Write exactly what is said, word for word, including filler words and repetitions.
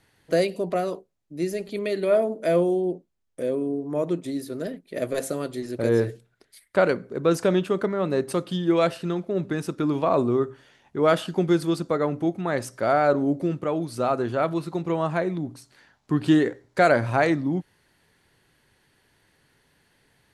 Tem comprado. Dizem que melhor é o, é o, é o modo diesel, né? Que é a versão a diesel, quer É, dizer. cara, é basicamente uma caminhonete, só que eu acho que não compensa pelo valor. Eu acho que compensa você pagar um pouco mais caro ou comprar usada já, você comprar uma Hilux. Porque, cara, Hilux